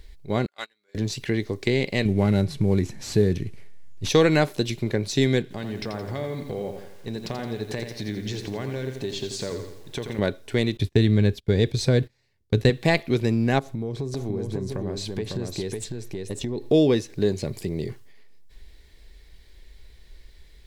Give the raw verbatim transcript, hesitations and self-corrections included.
one on emergency critical care, and one on Smalley's surgery. It's short enough that you can consume it on your drive home or in the time that it takes to do just one load of dishes. So you're talking about twenty to thirty minutes per episode. But they're packed with enough morsels of wisdom from our specialist guests that you will always learn something new.